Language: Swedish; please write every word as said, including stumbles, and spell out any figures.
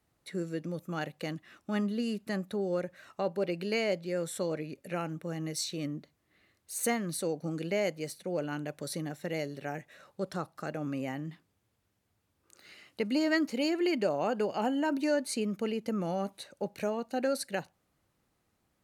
huvud mot marken och en liten tår av både glädje och sorg rann på hennes kind. Sen såg hon glädjestrålande på sina föräldrar och tackade dem igen. Det blev en trevlig dag då alla bjöds in på lite mat och pratade och skrattade.